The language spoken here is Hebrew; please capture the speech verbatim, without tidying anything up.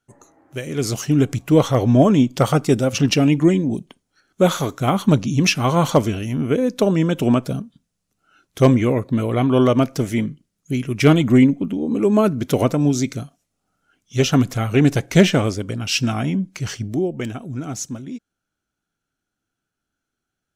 ואלה זוכים לפיתוח הרמוני תחת ידיו של ג'וני גרינווד. ואחר כך מגיעים שאר החברים ותורמים את תרומתם. תום יורק מעולם לא למד תווים, ואילו ג'וני גרינווד הוא מלומד בתורת המוזיקה. יש המתארים את הקשר הזה בין השניים כחיבור בין האונה השמאלית